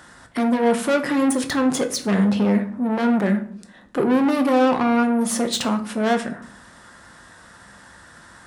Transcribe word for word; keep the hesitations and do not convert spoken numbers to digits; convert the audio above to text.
And there are four kinds of tomtits round here, remember, but we may go on the such talk forever.